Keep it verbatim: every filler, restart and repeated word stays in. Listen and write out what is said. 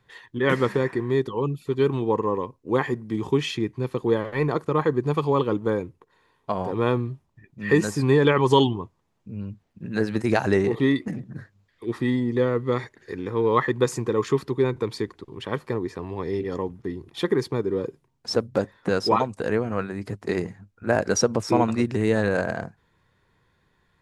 لعبة فيها كمية عنف غير مبررة، واحد بيخش يتنفخ، ويا عيني اكتر واحد بيتنفخ هو الغلبان. اه. تمام. تحس الناس. ان هي لعبة ظلمة. مم. الناس بتيجي عليه. وفي وفي لعبة اللي هو واحد بس انت لو شفته كده انت مسكته، مش عارف كانوا بيسموها ايه يا ربي، مش فاكر اسمها دلوقتي. ثبت وع... صنم تقريبا، ولا دي كانت ايه؟ لا، ده ثبت صنم دي لا، اللي هي